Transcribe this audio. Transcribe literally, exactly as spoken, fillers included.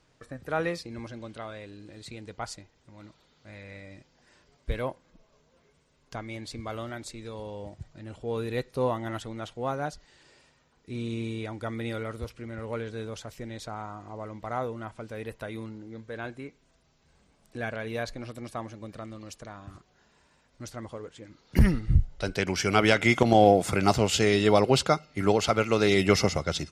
centrales y no hemos encontrado el, el siguiente pase. Bueno, eh, pero también sin balón han sido en el juego directo, han ganado segundas jugadas y aunque han venido los dos primeros goles de dos acciones a, a balón parado, una falta directa y un, y un penalti, la realidad es que nosotros no estábamos encontrando nuestra nuestra mejor versión. Tanta ilusión había aquí como frenazo se lleva al Huesca y luego saber lo de Josu Ochoa que ha sido.